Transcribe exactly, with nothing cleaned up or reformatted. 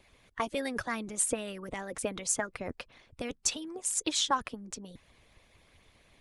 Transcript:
I feel inclined to say with Alexander Selkirk, their tameness is shocking to me.